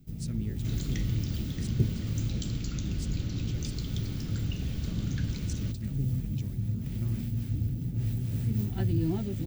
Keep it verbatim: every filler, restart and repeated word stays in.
some years before exposing the whole other